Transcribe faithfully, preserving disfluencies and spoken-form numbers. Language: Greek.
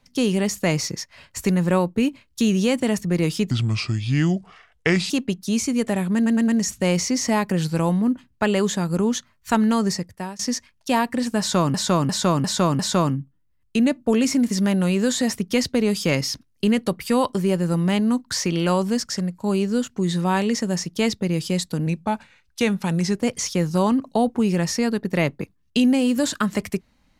και υγρές θέσεις. Στην Ευρώπη και ιδιαίτερα στην περιοχή της Μεσογείου έχει επικύσει διαταραγμένες θέσεις σε άκρες δρόμων, παλαιούς αγρούς, θαμνώδεις εκτάσεις και άκρες δασών. Είναι πολύ συνηθισμένο είδος σε αστικές περιοχές. Είναι το πιο διαδεδομένο ξυλώδες ξενικό είδος που εισβάλλει σε δασικές περιοχές των ΗΠΑ και εμφανίζεται σχεδόν όπου η υγρασία το επιτρέπει. Είναι είδος ανθεκτικό